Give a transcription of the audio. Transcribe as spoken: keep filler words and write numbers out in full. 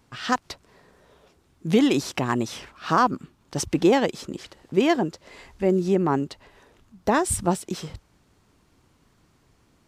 hat, will ich gar nicht haben. Das begehre ich nicht. Während, wenn jemand das, was ich